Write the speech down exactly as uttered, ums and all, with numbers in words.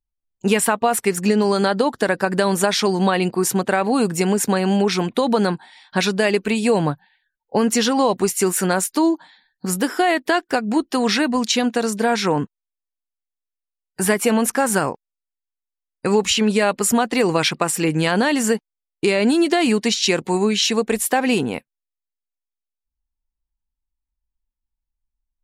Я с опаской взглянула на доктора, когда он зашел в маленькую смотровую, где мы с моим мужем Тобаном ожидали приема. Он тяжело опустился на стул, вздыхая так, как будто уже был чем-то раздражен. Затем он сказал: «В общем, я посмотрел ваши последние анализы, и они не дают исчерпывающего представления».